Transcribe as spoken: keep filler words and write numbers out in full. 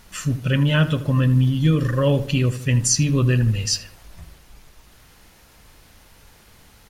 Fu premiato come miglior rookie offensivo del mese.